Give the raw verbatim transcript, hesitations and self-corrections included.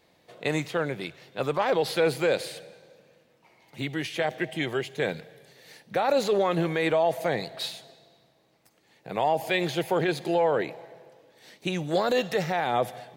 in eternity. Now, the Bible says this, Hebrews chapter two, verse ten. God is the one who made all things, and all things are for his glory. He wanted to have